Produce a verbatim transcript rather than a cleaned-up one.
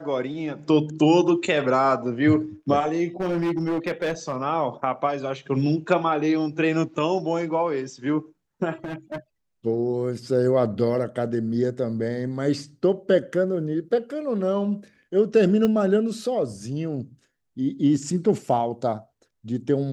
agorinha, tô todo quebrado, viu? Malhei com um amigo meu que é personal. Rapaz, eu acho que eu nunca malhei um treino tão bom igual esse, viu? Poxa, eu adoro academia também, mas estou pecando nisso. Pecando não, eu termino malhando sozinho e, e sinto falta de ter um